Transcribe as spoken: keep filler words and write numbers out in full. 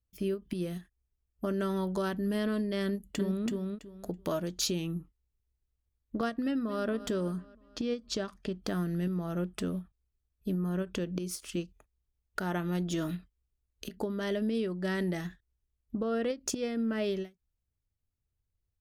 Ethiopia onongo got meno nen tung tung ku poto ceng. Got me Moroto tye cok ki taun me Moroto i Moroto district, Karamojong. I kumalo me Uganda bore tye mail